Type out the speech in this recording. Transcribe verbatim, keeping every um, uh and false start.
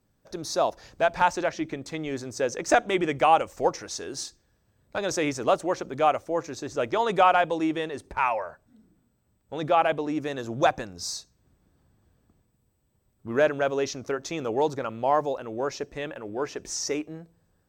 himself. That passage actually continues and says, except maybe the God of fortresses. I'm not going to say he said, let's worship the God of fortresses. He's like, the only God I believe in is power. The only God I believe in is weapons. We read in Revelation thirteen, the world's going to marvel and worship him and worship Satan